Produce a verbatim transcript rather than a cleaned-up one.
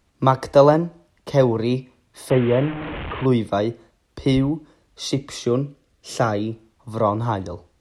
Magdalen, Cewri, Ffeuen, Clwyfau, Puw, Sipsiwn, Llai, Fronhaul.